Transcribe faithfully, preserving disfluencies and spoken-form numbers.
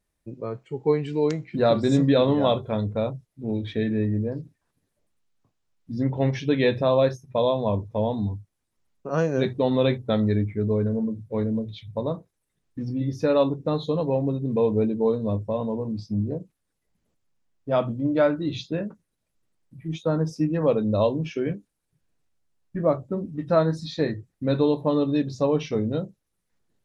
Ben çok oyunculu oyun Ya kültürü benim bir sıfır anım ya. var kanka bu şeyle ilgili. Bizim komşuda G T A Vice City falan vardı, tamam mı? Aynen. Sürekli onlara gitmem gerekiyordu oynamak, oynamak için falan. Biz bilgisayar aldıktan sonra babama dedim, baba böyle bir oyun var falan, alır mısın diye. Ya bir gün geldi işte, iki üç tane C D var elinde, almış oyun. Bir baktım bir tanesi şey Medal of Honor diye bir savaş oyunu.